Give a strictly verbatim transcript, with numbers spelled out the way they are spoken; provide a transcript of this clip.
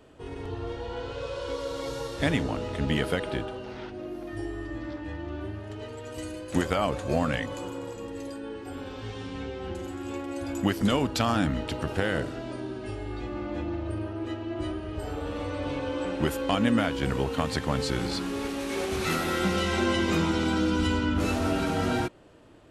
Anyone can be affected without warning, with no time to prepare, with unimaginable consequences.